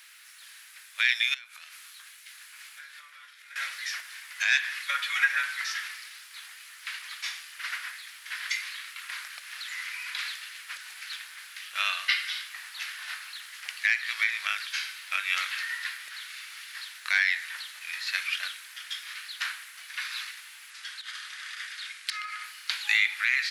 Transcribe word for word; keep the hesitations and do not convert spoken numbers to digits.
When did you have gone? About two and a half weeks ago. Oh. Thank you very much for your kind reception. The press